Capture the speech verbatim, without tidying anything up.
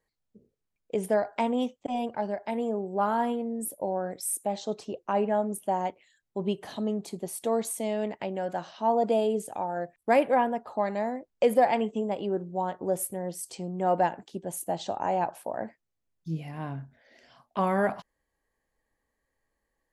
Is there anything, are there any lines or specialty items that will be coming to the store soon? I know the holidays are right around the corner. Is there anything that you would want listeners to know about and keep a special eye out for? Yeah. Our